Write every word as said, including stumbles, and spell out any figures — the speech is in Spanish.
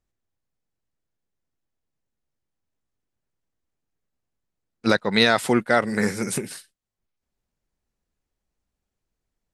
La comida full carne.